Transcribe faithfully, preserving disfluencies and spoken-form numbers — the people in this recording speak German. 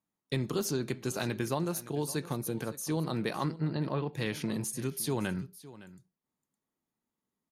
In Brüssel gibt es eine besonders große Konzentration an Beamten in europäischen Institutionen.